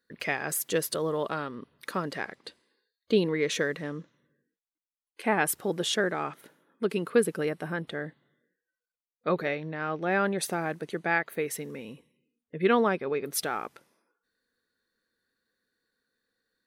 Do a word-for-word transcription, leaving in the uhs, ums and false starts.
Cass, just a little, um, contact," Dean reassured him. Cass pulled the shirt off, looking quizzically at the hunter. "Okay, now lay on your side with your back facing me. If you don't like it, we can stop."